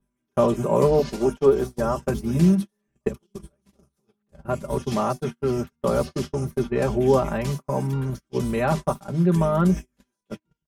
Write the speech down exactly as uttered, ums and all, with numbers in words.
tausend Euro brutto im Jahr verdient, der hat automatische Steuerprüfungen für sehr hohe Einkommen schon mehrfach angemahnt. Das